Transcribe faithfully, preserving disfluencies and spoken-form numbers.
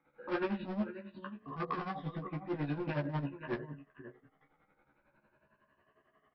Olivier recommence à s'occuper des engagements du club.